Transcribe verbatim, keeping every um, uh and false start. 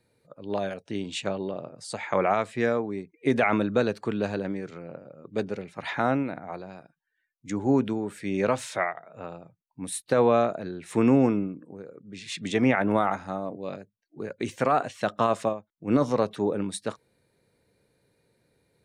الله يعطيه إن شاء الله الصحة والعافية، ويدعم البلد كلها الأمير بدر الفرحان على جهوده في رفع مستوى الفنون بجميع أنواعها وإثراء الثقافة ونظرته المستقبل.